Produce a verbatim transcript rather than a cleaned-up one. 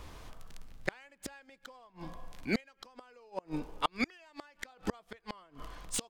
Anytime me come, me no come alone. And me and Michael Prophet, man. So